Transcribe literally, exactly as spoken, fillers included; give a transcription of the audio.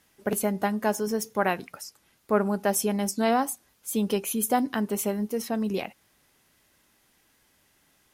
Presentan casos esporádicos, por mutaciones nuevas, sin que existan antecedentes familiares.